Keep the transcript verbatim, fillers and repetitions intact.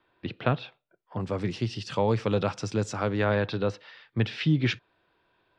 wirklich platt und war wirklich richtig traurig, weil er dachte, das letzte halbe Jahr er hätte das mit viel gespielt.